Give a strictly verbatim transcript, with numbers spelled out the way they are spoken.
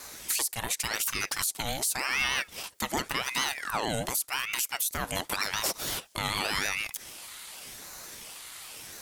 Wszystko rozczułeś, wszystko jest tak naprawdę bezpodstawny problem.